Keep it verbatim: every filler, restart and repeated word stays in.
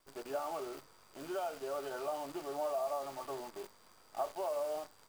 தெரியாமல் இந்திராதி தேவதைகள்லாம் வந்து பெருமாள் ஆராதனை மட்டும் உண்டு. அப்போ